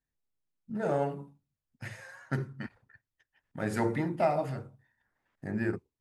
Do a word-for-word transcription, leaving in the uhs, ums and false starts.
Não, mas eu pintava, entendeu?